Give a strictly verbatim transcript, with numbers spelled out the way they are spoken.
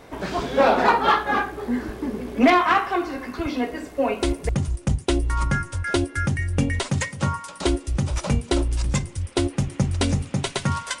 Now, I've come to the conclusion at this point that